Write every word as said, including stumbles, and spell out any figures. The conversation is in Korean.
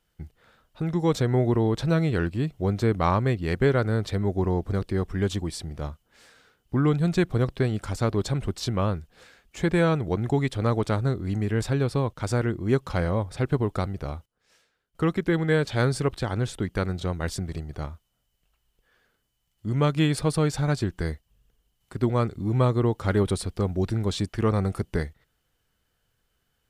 한국어 제목으로 찬양의 열기, 원제 마음의 예배라는 제목으로 번역되어 불려지고 있습니다. 물론 현재 번역된 이 가사도 참 좋지만 최대한 원곡이 전하고자 하는 의미를 살려서 가사를 의역하여 살펴볼까 합니다. 그렇기 때문에 자연스럽지 않을 수도 있다는 점 말씀드립니다. 음악이 서서히 사라질 때, 그동안 음악으로 가려졌었던 모든 것이 드러나는 그때,